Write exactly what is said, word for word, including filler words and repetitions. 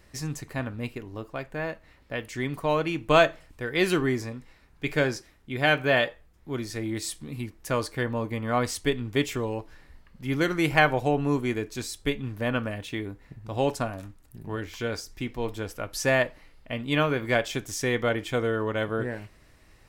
reason to kind of make it look like that, that dream quality. But there is a reason, because you have that, what do you say, you're, he tells Carey Mulligan, you're always spitting vitriol. You literally have a whole movie that's just spitting venom at you the whole time, where it's just people just upset, and, you know, they've got shit to say about each other or whatever. Yeah.